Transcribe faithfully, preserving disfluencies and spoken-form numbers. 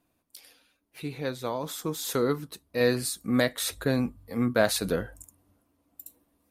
He has also served as Mexican ambassador.